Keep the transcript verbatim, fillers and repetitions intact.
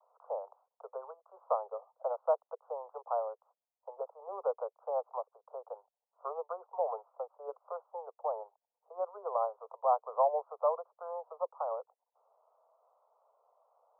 chance did they reach Usanga and effect the change in pilots, and yet he knew that that chance must be taken, for in the brief moments since he had first seen the plane, he had realized that the Black was almost without experience as a pilot.